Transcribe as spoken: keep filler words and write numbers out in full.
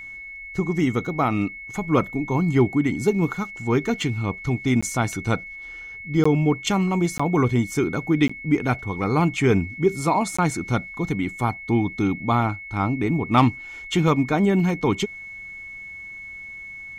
Thưa quý vị và các bạn, pháp luật cũng có nhiều quy định rất nghiêm khắc với các trường hợp thông tin sai sự thật. Điều một trăm năm mươi sáu Bộ luật hình sự đã quy định bịa đặt hoặc là loan truyền biết rõ sai sự thật có thể bị phạt tù từ ba tháng đến một năm. Trường hợp cá nhân hay tổ chức